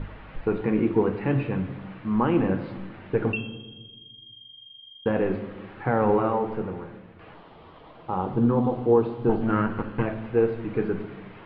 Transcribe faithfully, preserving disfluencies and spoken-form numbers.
So it's going to equal the tension minus the component that is parallel to the rim. Uh, the normal force does not affect this because it's